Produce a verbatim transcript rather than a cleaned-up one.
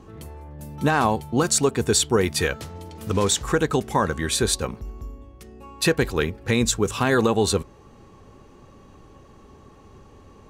Now, let's look at the spray tip, the most critical part of your system. Typically, paints with higher levels of